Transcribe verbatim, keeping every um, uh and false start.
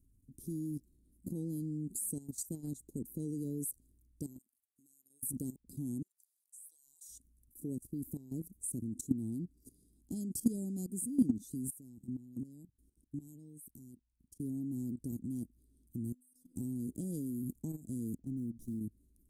p colon slash slash portfolios dot models dot com slash four three five seven two nine. And Tiara Magazine, she's uh, a model there, models at tiara mag dot net, and that's I A R A M A G